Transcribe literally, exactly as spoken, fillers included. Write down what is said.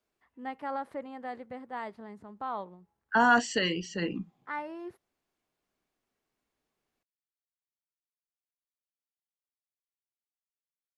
naquela feirinha da Liberdade lá em São Paulo. Ah, sei, sei. Aí